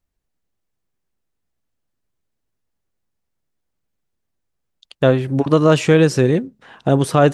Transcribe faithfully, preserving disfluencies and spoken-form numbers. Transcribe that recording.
Ya burada da şöyle söyleyeyim. Hani bu saydığım